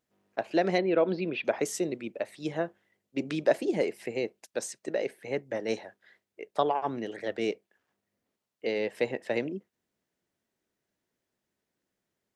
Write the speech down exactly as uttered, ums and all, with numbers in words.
افلام هاني رمزي مش بحس ان بيبقى فيها بي- بيبقى فيها افيهات، بس بتبقى افيهات بلاهة طالعة من الغباء. آه، فاه- فاهمني.